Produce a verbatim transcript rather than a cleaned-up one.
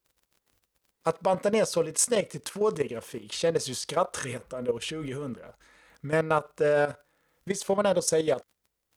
Att banta ner Solid Snake till två D-grafik kändes ju skrattretande år tjugohundra. Men att eh, visst får man ändå säga att